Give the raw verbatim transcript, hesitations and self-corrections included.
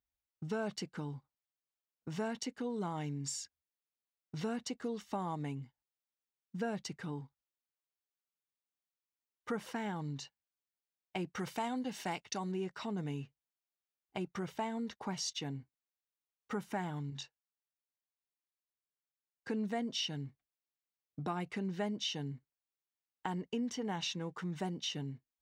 Vertical. Vertical lines. Vertical farming. Vertical. Profound. A profound effect on the economy. A profound question. Profound. Convention. By convention. An international convention.